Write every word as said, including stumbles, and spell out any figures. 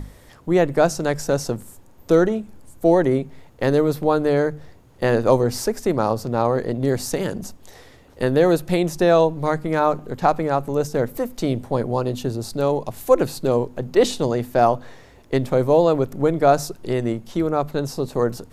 We had gusts in excess of thirty, forty, and there was one there at over sixty miles an hour in near Sands. And there was Painesdale marking out, or topping out the list there at fifteen point one inches of snow. A foot of snow additionally fell in Toivola with wind gusts in the Keweenaw Peninsula towards